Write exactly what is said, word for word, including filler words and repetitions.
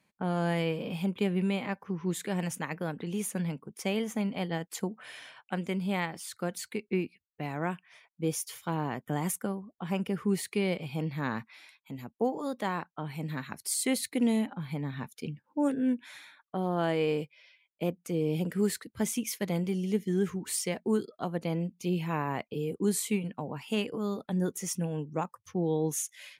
Og øh, han bliver ved med at kunne huske, og han har snakket om det lige siden han kunne tale sig en alder af to, om den her skotske ø Barra, vest fra Glasgow, og han kan huske, at han har, han har boet der, og han har haft søskende, og han har haft en hund, og øh, at øh, han kan huske præcis, hvordan det lille hvide hus ser ud, og hvordan det har øh, udsyn over havet, og ned til sådan nogle rock pools,